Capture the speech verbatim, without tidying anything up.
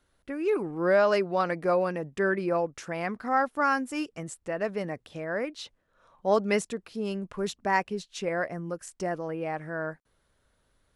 Do you really want to go in a dirty old tram car, Phronsie, instead of in a carriage? Old Mister King pushed back his chair and looked steadily at her.